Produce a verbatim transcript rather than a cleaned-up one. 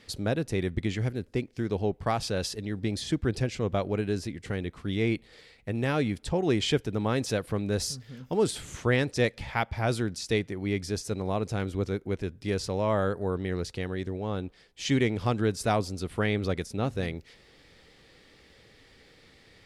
It's meditative because you're having to think through the whole process and you're being super intentional about what it is that you're trying to create. And now you've totally shifted the mindset from this mm-hmm. almost frantic, haphazard state that we exist in a lot of times with a, with a D S L R or a mirrorless camera, either one, shooting hundreds, thousands of frames like it's nothing.